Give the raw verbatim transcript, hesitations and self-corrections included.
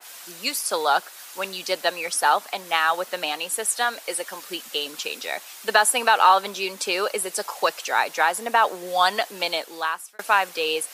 used to look when you did them yourself, and now with the Mani system is a complete game changer. The best thing about Olive and June too is it's a quick dry. Dries in about one minute, lasts for five days.